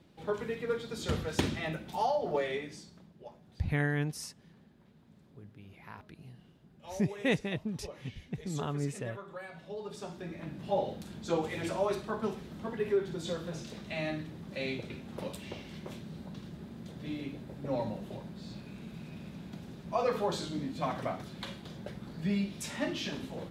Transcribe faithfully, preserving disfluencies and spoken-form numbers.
perpendicular to the surface and always what? Parents would be happy. Always a push. A Mommy surface can said. never grab hold of something and pull. So it is always perp perpendicular to the surface and a push. The normal force. Other forces we need to talk about. The tension force.